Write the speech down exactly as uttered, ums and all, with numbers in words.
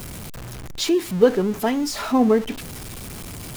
Chief Wiggum finds Homer